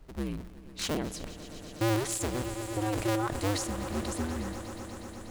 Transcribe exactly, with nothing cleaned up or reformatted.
She answered, "You listen, that I cannot do so at your desire.